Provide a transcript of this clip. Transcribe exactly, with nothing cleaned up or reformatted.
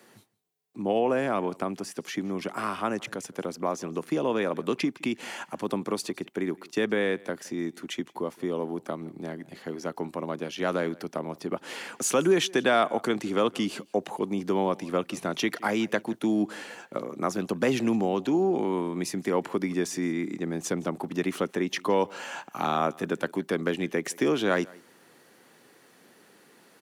móle, alebo tamto si to všimnú, že á, Hanečka sa teraz bláznil do fialovej alebo do čípky a potom proste, keď prídu k tebe, tak si tú čípku a fialovú tam nejak nechajú zakomponovať a žiadajú to tam od teba. Sleduješ teda okrem tých veľkých obchodných domov a tých veľkých značiek aj takú tú, nazvem to, bežnú módu, myslím tie obchody, kde si ideme sem tam kúpiť rifle, tričko a teda takú ten bežný textil, že aj